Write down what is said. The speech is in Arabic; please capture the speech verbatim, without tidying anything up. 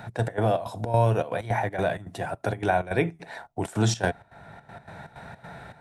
هتتابعي بقى اخبار او اي حاجه، لا انت حاطه رجل على رجل والفلوس شغاله.